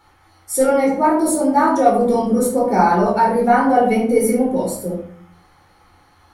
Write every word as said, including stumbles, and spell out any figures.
Solo nel quarto sondaggio ha avuto un brusco calo, arrivando al ventesimo posto.